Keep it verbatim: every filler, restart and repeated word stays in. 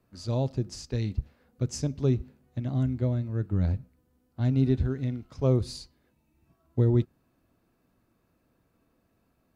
exalted state, but simply an ongoing regret. I needed her in close where we